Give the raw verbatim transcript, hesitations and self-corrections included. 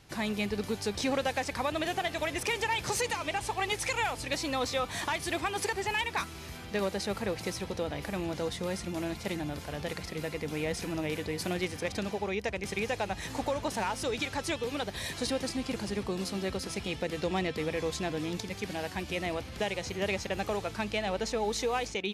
会員限定のグッズをキーホルダー化してカバンの目立たないところにつけるんじゃない、こすいた目立つところにつけろよ、それが真の推しを愛するファンの姿じゃないのか。だが私は彼を否定することはない。彼もまた推しを愛する者の一人なのだから、誰か一人だけでも愛する者がいるというその事実が人の心を豊かにする豊かな心こそが明日を生きる活力を生むのだ。そして私の生きる活力を生む存在こそ世間いっぱいでドマイナと言われる推しなど人気の気分など関係ない。誰が知り誰が知らなかろうか関係ない。私は推しを愛している。